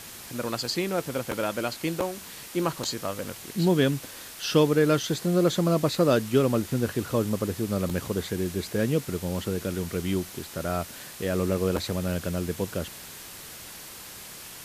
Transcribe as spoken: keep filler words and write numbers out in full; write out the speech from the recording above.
Tener un asesino, etcétera, etcétera, The Last Kingdom y más cositas de Netflix. Muy bien. Sobre los estrenos de la semana pasada, yo La Maldición de Hill House me ha parecido una de las mejores series de este año, pero como vamos a dedicarle un review que estará eh, a lo largo de la semana en el canal de podcast,